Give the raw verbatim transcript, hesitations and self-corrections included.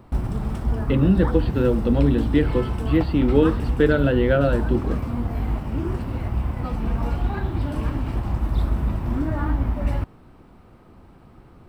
En un depósito de automóviles viejos, Jesse y Wolf esperan la llegada de Tuco.